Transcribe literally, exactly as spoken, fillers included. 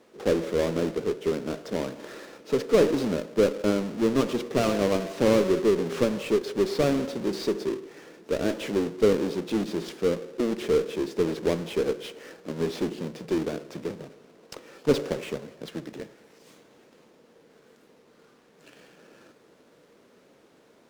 play for our neighbourhood during that time. So it's great, isn't it, that um, we're not just ploughing our own furrow, we're building friendships, we're saying to this city that actually there is a Jesus for all churches, there is one church, and we're seeking to do that together. Let's pray, shall we, as we begin.